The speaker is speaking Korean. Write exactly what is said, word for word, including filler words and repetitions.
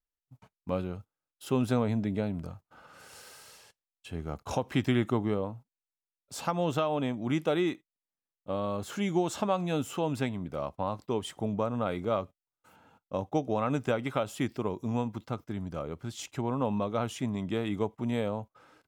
맞아요. 수험생활 힘든 게 아닙니다. 저희가 커피 드릴 거고요. 삼오사오 님, 우리 딸이 어, 수리고 삼 학년 수험생입니다. 방학도 없이 공부하는 아이가 어, 꼭 원하는 대학에 갈 수 있도록 응원 부탁드립니다. 옆에서 지켜보는 엄마가 할 수 있는 게 이것뿐이에요.